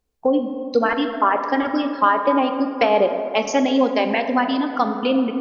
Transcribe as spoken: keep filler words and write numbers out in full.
कोई तुम्हारी बात का ना कोई हाथ है ना ही कोई पैर है, ऐसा नहीं होता है। मैं तुम्हारी ना कंप्लेन